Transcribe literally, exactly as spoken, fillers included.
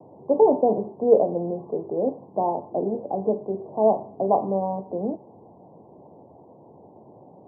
To some extent, it's still administrative, but at least I get to try out a lot more things.